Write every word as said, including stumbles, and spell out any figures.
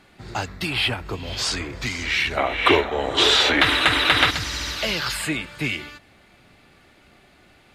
a déjà commencé. Déjà commencé. R C T.